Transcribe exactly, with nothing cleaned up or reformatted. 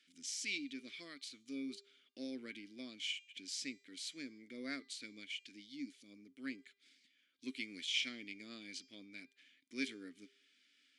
the sea to the hearts of those already launched to sink or swim go out so much to the youth on the brink, looking with shining eyes upon that glitter of the